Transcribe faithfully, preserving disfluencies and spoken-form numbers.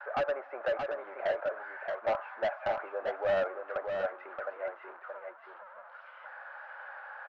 I've only seen data in the U K, but in the U K, much less happy than they were in twenty nineteen, twenty eighteen, twenty eighteen.